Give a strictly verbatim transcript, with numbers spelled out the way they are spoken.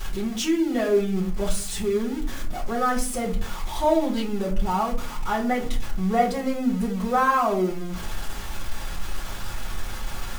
Didn't you know, you bosthoon, that when I said holding the plough, I meant reddening the ground?